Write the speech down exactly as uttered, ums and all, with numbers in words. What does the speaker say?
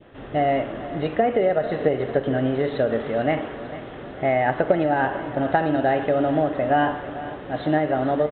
えー、じゅっかいといえば出エジプト記のにじゅっ章ですよね。えー、あそこにはその民の代表のモーセがシナイ川を登って